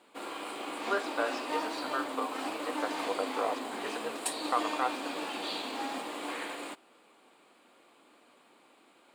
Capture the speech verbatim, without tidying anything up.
Listfest is a summer folk music festival that draws participants from across the nation.